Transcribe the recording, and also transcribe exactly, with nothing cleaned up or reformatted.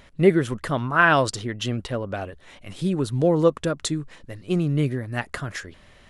Niggers would come miles to hear Jim tell about it, and he was more looked up to than any nigger in that country.